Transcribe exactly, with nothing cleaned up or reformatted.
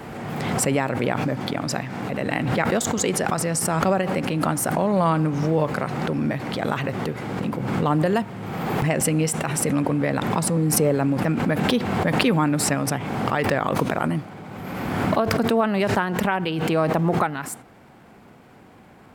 se järvi ja mökki on se edelleen. Ja joskus itse asiassa kaverittenkin kanssa ollaan vuokrattu mökki ja lähdetty niin kuin landelle Helsingistä silloin, kun vielä asuin siellä, mutta mökki, mökkijuhannus se on se aito ja alkuperäinen. Ootko tuonut jotain traditioita mukana